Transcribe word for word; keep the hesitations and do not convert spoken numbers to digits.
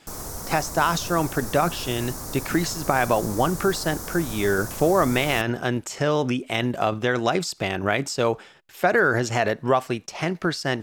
Testosterone production decreases by about one percent per year for a man until the end of their lifespan, right? So Federer has had a roughly ten percent